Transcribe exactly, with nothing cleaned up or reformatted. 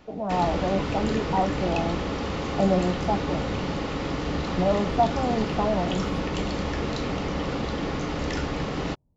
Wow, there was somebody out there, and they were suffering. They were suffering in silence.